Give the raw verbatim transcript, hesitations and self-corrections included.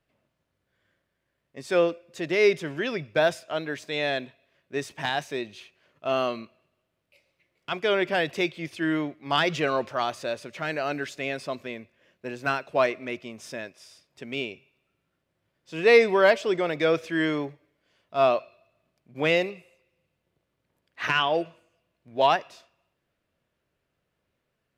And so today, to really best understand this passage, um, I'm going to kind of take you through my general process of trying to understand something that is not quite making sense to me. So today, we're actually going to go through uh, when, how, what,